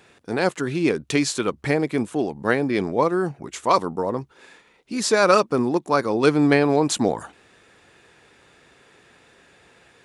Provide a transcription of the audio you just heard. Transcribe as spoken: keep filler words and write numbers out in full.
and after he had tasted a pannikin full of brandy and water, which father brought him, he sat up and looked like a living man once more.